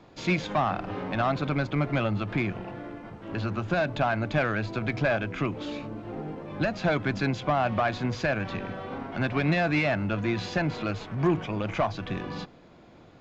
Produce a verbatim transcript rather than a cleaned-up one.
cease fire in answer to Mister Macmillan's appeal. This is the third time the terrorists have declared a truce. Let's hope it's inspired by sincerity and that we're near the end of these senseless, brutal atrocities.